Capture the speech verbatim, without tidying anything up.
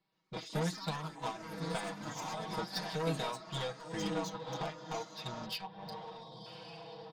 The first song on the band was Philadelphia Freedom by Elton John.